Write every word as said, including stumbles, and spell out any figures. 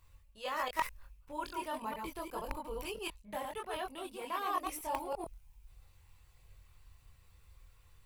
యాక్ పూర్తిగా మట్టితో కప్పుకుపోతే డర్ట్ బయోగ్ను ఎలా అందిస్తావు?